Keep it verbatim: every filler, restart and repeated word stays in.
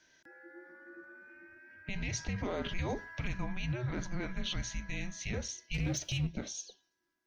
En este barrio predominan las grandes residencias y las quintas.